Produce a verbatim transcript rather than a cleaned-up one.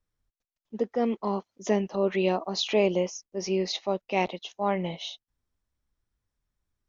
The gum of "Xanthoria australis" was used for carriage varnish.